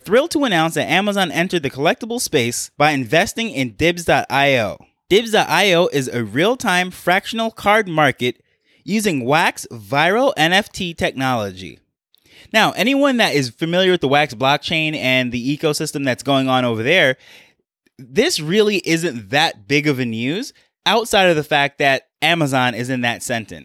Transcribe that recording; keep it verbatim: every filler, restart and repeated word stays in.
thrilled to announce that Amazon entered the collectible space by investing in Dibs dot io. Dibs dot io is a real-time fractional card market using Wax viral N F T technology. Now, anyone that is familiar with the Wax blockchain and the ecosystem that's going on over there, this really isn't that big of a news outside of the fact that Amazon is in that sentence.